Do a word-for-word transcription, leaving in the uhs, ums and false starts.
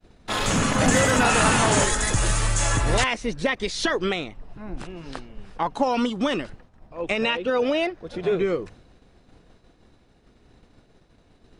Glasses, jacket, shirt man. Mm-hmm. Or call me winner. Okay. And after a win, what you do? You do?